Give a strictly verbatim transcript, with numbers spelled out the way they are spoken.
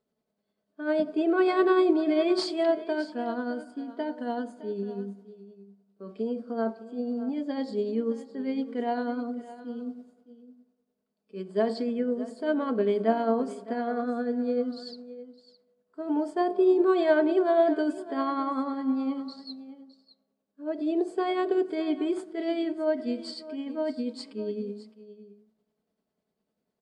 הייתי moja najmilejšia, taká si, taká si, pokým chlapci nezažijú z tvej krásy. Keď zažijú, sama bledá ostaneš, komu sa ty, moja milá, dostaneš? Hodím sa ja do tej bystrej vodičky, vodičky,